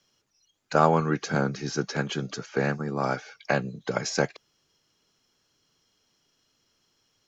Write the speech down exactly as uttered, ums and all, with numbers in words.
Darwin returned his attention to family life and dissecting.